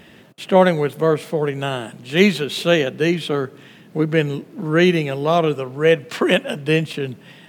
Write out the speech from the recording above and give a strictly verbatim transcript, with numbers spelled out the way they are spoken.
starting with verse forty-nine. Jesus said, these are, we've been reading a lot of the red print edition